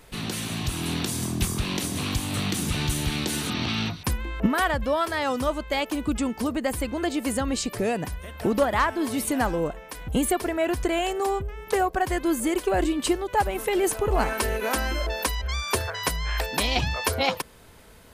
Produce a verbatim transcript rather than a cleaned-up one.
Maradona é o novo técnico de um clube da segunda divisão mexicana, o Dorados de Sinaloa. Em seu primeiro treino, deu para deduzir que o argentino está bem feliz por lá.